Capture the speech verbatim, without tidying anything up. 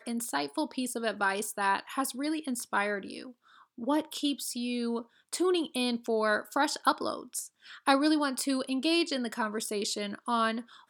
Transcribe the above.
insightful piece of advice that has really inspired you? What keeps you tuning in for fresh uploads? I really want to engage in the conversation on